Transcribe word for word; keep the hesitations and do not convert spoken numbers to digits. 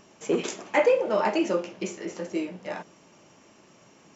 I think no I think it's okay it's it's the same ya